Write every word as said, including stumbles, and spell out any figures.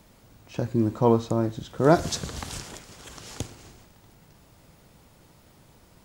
Checking the collar size is correct.